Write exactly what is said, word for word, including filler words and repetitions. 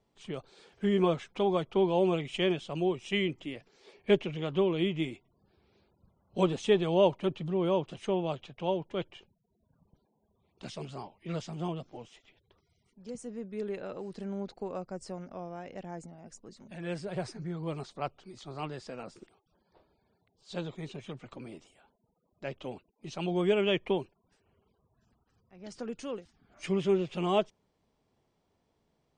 Imaš toga i toga omrličene sa moj sin ti je. Eto da ga dole idi. Ovdje sjede u auto, eto ti broj auta, čovajte to auto, eto. Da sam znao, ili da sam znao da posjedi. Gdje ste vi bili u trenutku kad se on ovaj, raznio eksploziju? E, ne znam, ja sam bio gore na spratu, nisam znao da je se raznio. Sve dok nisam čuli preko medija. Da je to on. Nisam mogao vjerovati da je to on. A jeste li čuli? Čuli smo detonacije.